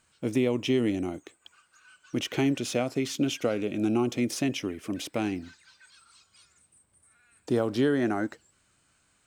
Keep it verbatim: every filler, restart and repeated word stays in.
of the Algerian oak, which came to southeastern Australia in the nineteenth century from Spain. The Algerian oak